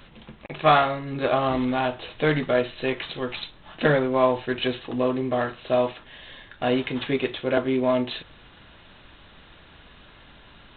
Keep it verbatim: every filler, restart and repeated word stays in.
found um, that thirty by six works fairly well for just the loading bar itself. Uh, you can tweak it to whatever you want.